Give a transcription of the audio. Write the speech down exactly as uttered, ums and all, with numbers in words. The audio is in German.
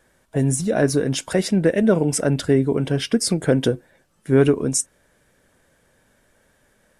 Wenn sie also entsprechende Änderungsanträge unterstützen könnte, würde uns